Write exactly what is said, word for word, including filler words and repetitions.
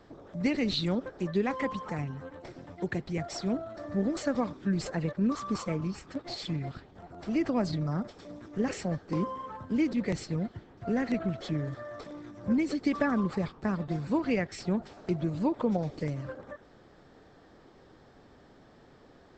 des régions et de la capitale. Okapi Action pourront savoir plus avec nos spécialistes sur les droits humains, la santé, l'éducation, l'agriculture. N'hésitez pas à nous faire part de vos réactions et de vos commentaires.